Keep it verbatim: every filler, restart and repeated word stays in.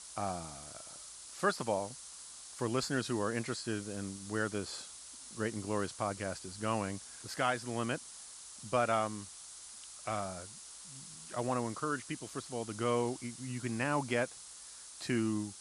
Uh, first of all, for listeners who are interested in where this Great and Glorious podcast is going, the sky's the limit. But um, uh, I want to encourage people, first of all, to go. You can now get to